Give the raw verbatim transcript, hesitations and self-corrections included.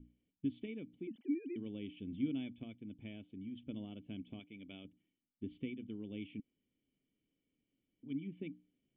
The state of police-community relations, you and I have talked in the past, and you spent a lot of time talking about the state of the relation. When you think